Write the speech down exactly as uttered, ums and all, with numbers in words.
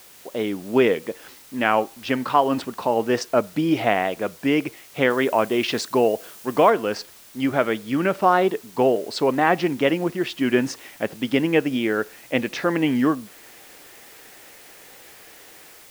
a wig. Now, Jim Collins would call this a B HAG, a big, hairy, audacious goal. Regardless, you have a unified goal. So imagine getting with your students at the beginning of the year and determining your